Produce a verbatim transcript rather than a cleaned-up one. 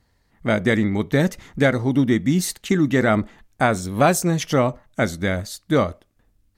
و در این مدت در حدود بیست کیلوگرم از وزنش را از دست داد.